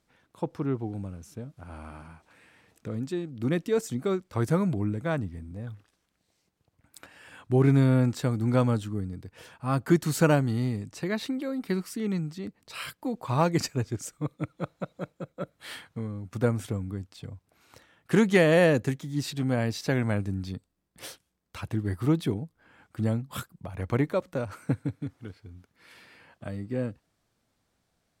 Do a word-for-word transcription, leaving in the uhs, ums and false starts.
커플을 보고 말았어요. 아, 너 이제 눈에 띄었으니까 더 이상은 몰래가 아니겠네요. 모르는 척 눈 감아주고 있는데 아, 그 두 사람이 제가 신경이 계속 쓰이는지 자꾸 과하게 잘해줘서 어, 부담스러운 거 있죠. 그러게 들키기 싫으면 아예 시작을 말든지. 다들 왜 그러죠? 그냥 확 말해버릴까 보다. 그러셨는데 아, 이게